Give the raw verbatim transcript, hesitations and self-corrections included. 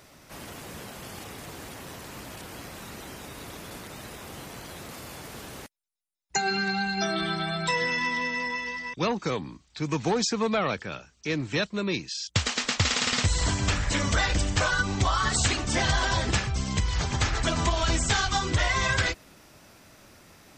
Welcome to the Voice of America in Vietnamese. Direct from Washington, the Voice of America.